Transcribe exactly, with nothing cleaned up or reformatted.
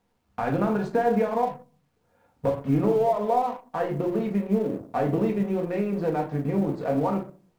I don't understand, Ya Rabb. But you know, oh Allah, I believe in you. I believe in your names and attributes. And one of